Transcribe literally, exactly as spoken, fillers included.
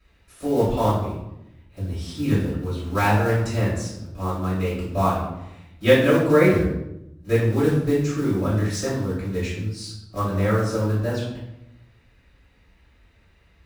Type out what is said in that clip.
full upon me, and the heat of it was rather intense upon my naked body, yet no greater than would have been true under similar conditions on an Arizona desert.